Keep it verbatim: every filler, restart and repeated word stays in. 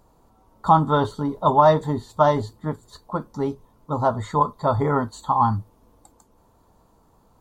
Conversely, a wave whose phase drifts quickly will have a short coherence time.